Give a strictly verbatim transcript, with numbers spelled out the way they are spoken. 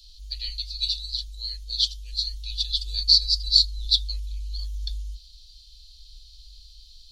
Identification is required by students and teachers to access the school's parking lot.